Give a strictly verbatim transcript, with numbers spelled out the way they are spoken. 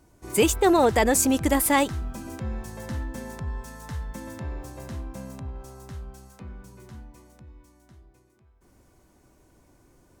ぜひともお楽しみください。